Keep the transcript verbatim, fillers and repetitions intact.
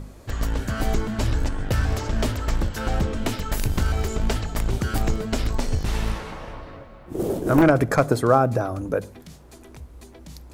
I'm gonna have to cut this rod down, but